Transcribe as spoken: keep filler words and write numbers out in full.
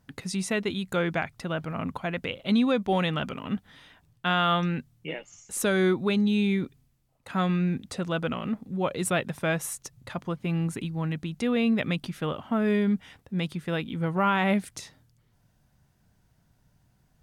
because you said that you go back to Lebanon quite a bit, and you were born in Lebanon. Um, yes. So when you come to Lebanon, what is like the first couple of things that you want to be doing that make you feel at home, that make you feel like you've arrived?